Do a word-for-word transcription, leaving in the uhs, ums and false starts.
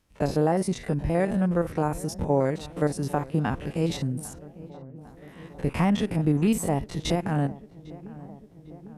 that allows you to compare the number of glasses poured versus vacuum applications. The counter can be reset to check on it